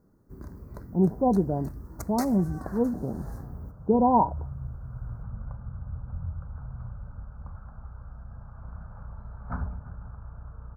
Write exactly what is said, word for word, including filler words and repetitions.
And he said to them, "Why are you sleeping? Get up."